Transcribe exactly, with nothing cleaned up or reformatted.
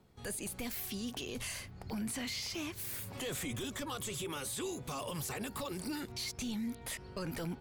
Das ist der Fiegel, unser Chef. Der Fiegel kümmert sich immer super um seine Kunden. Stimmt. Und um